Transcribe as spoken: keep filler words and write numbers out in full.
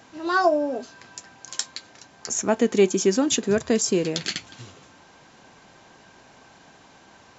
Не могу. Сваты третий сезон, четвертая серия.